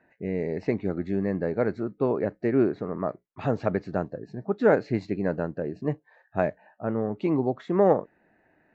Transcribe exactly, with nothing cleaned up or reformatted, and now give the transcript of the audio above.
えー、せんきゅうひゃくじゅうねんだいからずっとやってる、その、まあ、反差別団体ですね。こっちは政治的な団体ですね。はい。あの、キング牧師も、